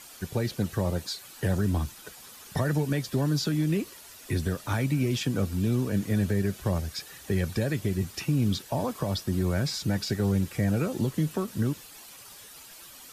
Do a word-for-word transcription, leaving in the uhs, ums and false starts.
replacement products every month. Part of what makes Dorman so unique is their ideation of new and innovative products. They have dedicated teams all across the U S, Mexico, and Canada looking for new